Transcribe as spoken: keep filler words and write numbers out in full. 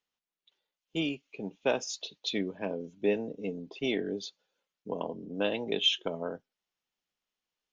He confessed to have been in tears while Mangeshkar